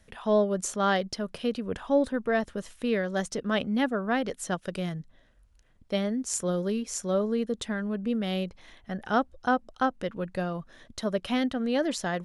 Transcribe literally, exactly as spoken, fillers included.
hole would slide till Katy would hold her breath with fear lest it might never right itself again. Then slowly, slowly the turn would be made, and up, up, up it would go, till the cant on the other side